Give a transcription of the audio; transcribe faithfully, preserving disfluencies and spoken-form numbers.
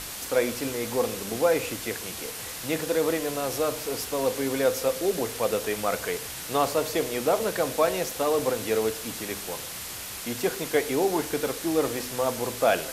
строительные и горнодобывающей техники. Некоторое время назад стала появляться обувь под этой маркой, ну а совсем недавно компания стала брендировать и телефон. И техника, и обувь Caterpillar весьма брутальны.